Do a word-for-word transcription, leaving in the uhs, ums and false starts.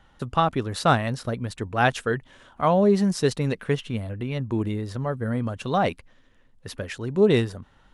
of popular science, like Mister Blatchford, are always insisting that Christianity and Buddhism are very much alike, especially Buddhism.